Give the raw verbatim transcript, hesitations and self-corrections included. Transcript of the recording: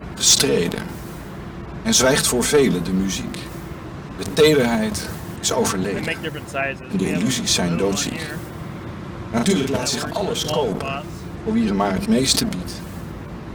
bestreden. En zwijgt voor velen de muziek. De tederheid is overleden. En de illusies zijn doodziek. Natuurlijk laat zich alles kopen voor wie er maar het meeste biedt.